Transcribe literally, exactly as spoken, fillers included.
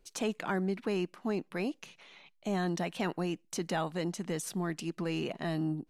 to take our midway point break. And I can't wait to delve into this more deeply and